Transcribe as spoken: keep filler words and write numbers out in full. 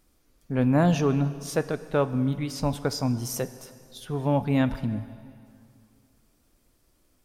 Le Nain jaune, sept octobre mille huit cent soixante-dix-sept, souvent réimprimé.